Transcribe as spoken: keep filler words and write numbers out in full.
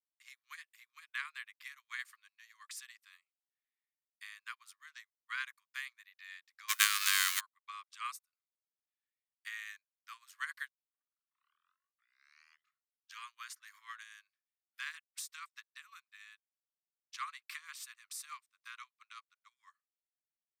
he went he went down there to get away from the New York City thing. And that was a really radical thing that he did, to go down there and work with Bob Johnston. And those records, John Wesley Hardin, that stuff that Dylan did, Johnny Cash said himself that that opened up the door